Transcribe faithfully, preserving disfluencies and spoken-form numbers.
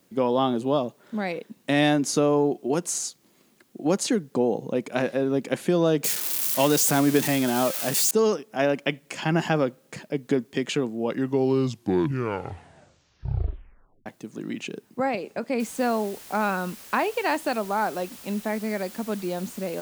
go along as well. Right. And so what's what's your goal? Like I, I like I feel like all this time we've been hanging out, I still I like I kind of have a a good picture of what your goal is, but yeah, actively reach it. Right. Okay. So um, I get asked that a lot. Like, in fact, I got a couple of D Ms today.